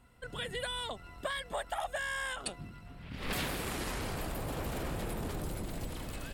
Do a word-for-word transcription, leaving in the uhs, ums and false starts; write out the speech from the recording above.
Le président! Pas le bouton vert!